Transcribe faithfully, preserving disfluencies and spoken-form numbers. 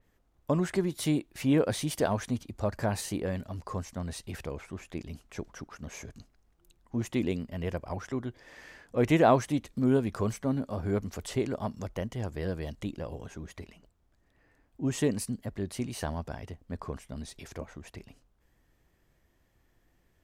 Og nu skal vi til fjerde og sidste afsnit i podcastserien om Kunstnernes Efterårsudstilling to tusind og sytten. Udstillingen er netop afsluttet, og i dette afsnit møder vi kunstnerne og hører dem fortælle om, hvordan det har været at være en del af årets udstilling. Udsendelsen er blevet til i samarbejde med Kunstnernes Efterårsudstilling.